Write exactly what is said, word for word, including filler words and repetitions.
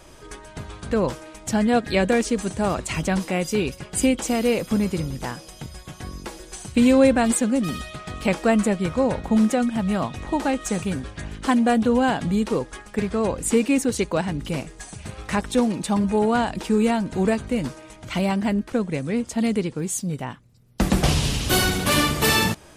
또 저녁 여덟 시부터 자정까지 세 차례 보내드립니다. 브이오에이 방송은 객관적이고 공정하며 포괄적인 한반도와 미국 그리고 세계 소식과 함께 각종 정보와 교양, 오락 등 다양한 프로그램을 전해드리고 있습니다.